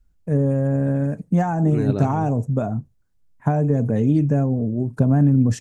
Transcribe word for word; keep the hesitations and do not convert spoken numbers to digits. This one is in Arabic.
آه يعني يا انت لهوي. عارف بقى، حاجة بعيدة، و- وكمان المشكلة